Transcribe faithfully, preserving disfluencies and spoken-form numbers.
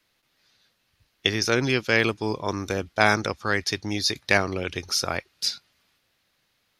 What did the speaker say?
It is only available on their band-operated music downloading site.